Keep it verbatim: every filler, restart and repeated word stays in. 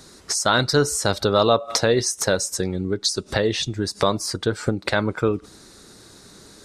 Scientists have developed taste testing in which the patient responds to different chemical